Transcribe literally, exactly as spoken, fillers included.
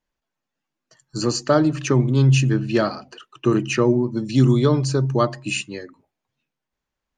"Zostali wciągnięci w wiatr, który ciął w wirujące płatki śniegu."